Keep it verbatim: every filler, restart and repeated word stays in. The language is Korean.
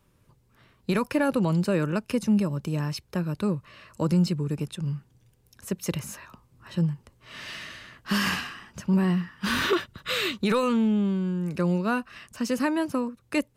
이렇게라도 먼저 연락해 준 게 어디야 싶다가도 어딘지 모르게 좀 씁쓸했어요 하셨는데 아, 정말 이런 경우가 사실 살면서 꽤